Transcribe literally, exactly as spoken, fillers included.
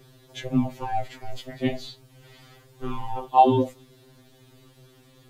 Channel five transfer case. Uh, all of